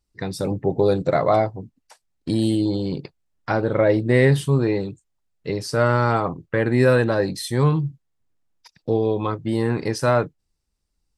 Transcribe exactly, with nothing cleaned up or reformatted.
descansar un poco del trabajo. Y a raíz de eso, de esa pérdida de la adicción, o más bien esa